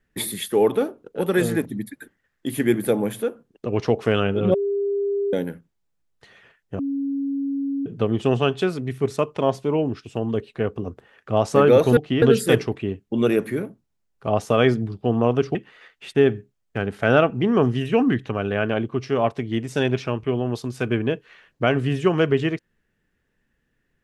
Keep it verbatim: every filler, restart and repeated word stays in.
İşte işte orada o da rezil Evet. etti bir tık. iki bir biten maçta. O çok fenaydı, evet. Bunlar yani. Ya, Davinson Sanchez bir fırsat transferi olmuştu son dakika yapılan. E Galatasaray bu konuda çok iyi. Galatasaray da Cidden hep çok iyi. bunları yapıyor. Galatasaray bu konularda çok iyi. İşte yani Fener bilmiyorum, vizyon büyük ihtimalle. Yani Ali Koç'u artık yedi senedir şampiyon olmasının sebebini ben vizyon ve beceri